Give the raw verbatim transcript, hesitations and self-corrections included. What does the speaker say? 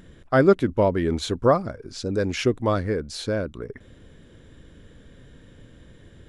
I looked at Bobby in surprise and then shook my head sadly.